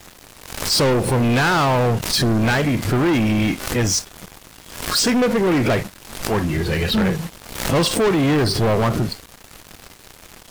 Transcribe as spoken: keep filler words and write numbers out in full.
So from now to ninety-three is significantly like forty years, I guess, right? Mm-hmm. Those forty years, do I want to